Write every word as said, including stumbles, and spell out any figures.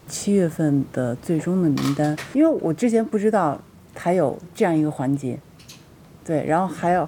七月份的最终的名单，因为我之前不知道还有这样一个环节，对，然后还要